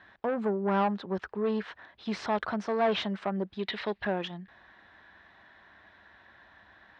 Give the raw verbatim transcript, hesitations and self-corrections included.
Overwhelmed with grief, he sought consolation from the beautiful Persian.